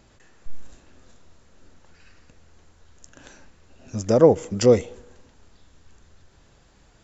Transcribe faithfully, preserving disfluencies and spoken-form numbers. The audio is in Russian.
здоров джой